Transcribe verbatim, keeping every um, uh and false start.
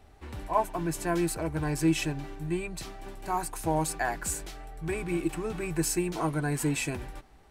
of a mysterious organization named Task Force X. Maybe it will be the same organization.